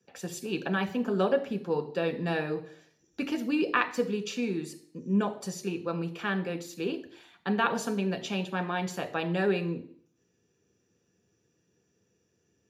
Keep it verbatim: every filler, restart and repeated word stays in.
of sleep. And I think a lot of people don't know, because we actively choose not to sleep when we can go to sleep. And that was something that changed my mindset by knowing